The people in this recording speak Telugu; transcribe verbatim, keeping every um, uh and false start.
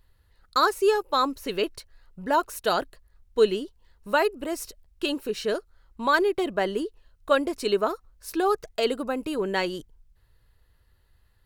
Asia palm civet, black Stark, పులి, white breast king fissure, monitor బల్లి, కొండ చిలువ, స్లోత్ ఎలుగుబంటి ఉన్నాయి.